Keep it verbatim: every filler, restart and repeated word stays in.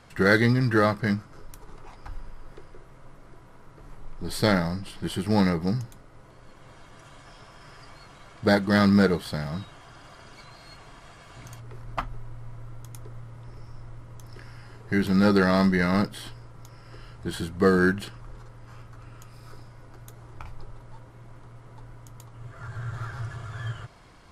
dragging and dropping the sounds. This is one of them. Background meadow sound. Here's another ambiance. This is birds.